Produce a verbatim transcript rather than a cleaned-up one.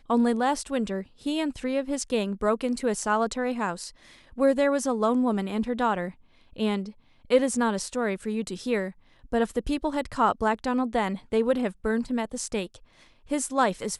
Only last winter, he and three of his gang broke into a solitary house, where there was a lone woman and her daughter, and, it is not a story for you to hear, but if the people had caught Black Donald then, they would have burned him at the stake. His life is